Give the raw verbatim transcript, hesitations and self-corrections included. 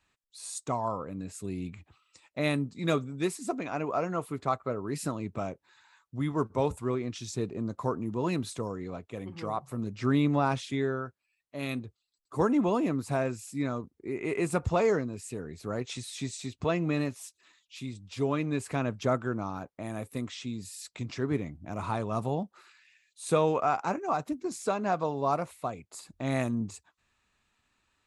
star in this league. And, you know, this is something I don't, I don't know if we've talked about it recently, but we were both really interested in the Courtney Williams story, like getting mm-hmm. dropped from the Dream last year. And Courtney Williams has, you know, is a player in this series, right? She's, she's, she's playing minutes. She's joined this kind of juggernaut, and I think she's contributing at a high level. So uh, I don't know. I think the Sun have a lot of fight, and